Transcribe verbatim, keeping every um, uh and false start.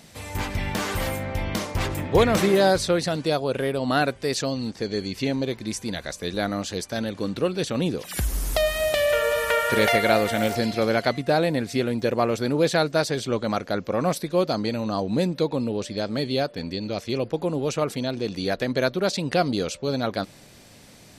Buenos días, soy Santiago Herrero, martes once de diciembre. Cristina Castellanos está en el control de sonido. trece grados en el centro de la capital, en el cielo intervalos de nubes altas es lo que marca el pronóstico, también un aumento con nubosidad media, tendiendo a cielo poco nuboso al final del día. Temperaturas sin cambios, pueden alcanzar